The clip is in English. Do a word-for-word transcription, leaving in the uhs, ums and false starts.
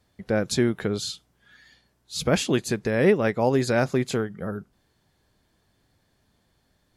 like that too, because especially today, like all these athletes are, are